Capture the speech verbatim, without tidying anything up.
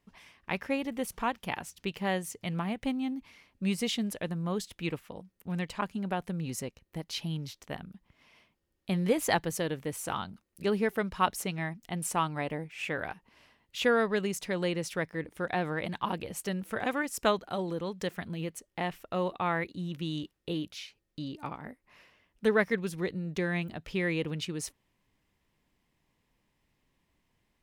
I created this podcast because, in my opinion, musicians are the most beautiful when they're talking about the music that changed them. In this episode of This Song, you'll hear from pop singer and songwriter Shura. Shura released her latest record, Forever, in August, and Forever is spelled a little differently. It's F O R E V H E R. The record was written during a period when she was